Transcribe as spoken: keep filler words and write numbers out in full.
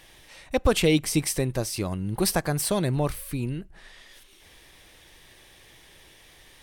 E poi c'è X X Tentacion. In questa canzone Morphine